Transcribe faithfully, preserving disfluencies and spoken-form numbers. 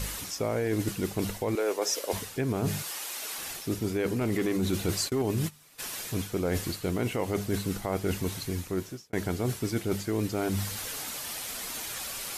Polizei, es gibt eine Kontrolle, was auch immer. Das ist eine sehr unangenehme Situation. Und vielleicht ist der Mensch auch jetzt nicht sympathisch, muss es nicht ein Polizist sein, kann sonst eine Situation sein.